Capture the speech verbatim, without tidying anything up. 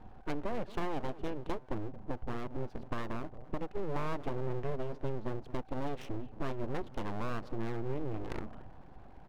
I'm very sorry they can't get them, replied Missus Bardolph, but if you lodge them and do these things on speculation, why you must get a loss in Aluminium now.